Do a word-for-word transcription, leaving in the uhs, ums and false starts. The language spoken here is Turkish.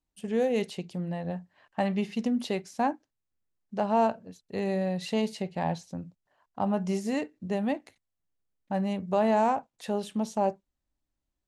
sürüyor ya çekimleri. Hani bir film çeksen daha e, şey çekersin. Ama dizi demek hani bayağı çalışma saat